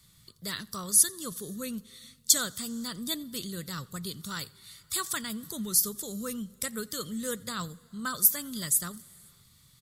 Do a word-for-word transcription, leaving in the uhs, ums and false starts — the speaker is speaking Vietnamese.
Đã có rất nhiều phụ huynh trở thành nạn nhân bị lừa đảo qua điện thoại. Theo phản ánh của một số phụ huynh, các đối tượng lừa đảo mạo danh là giáo